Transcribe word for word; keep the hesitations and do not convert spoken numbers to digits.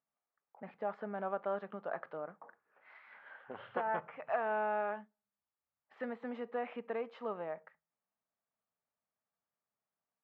nechtěla jsem jmenovat, ale řeknu to Hector, tak uh, si myslím, že to je chytrý člověk.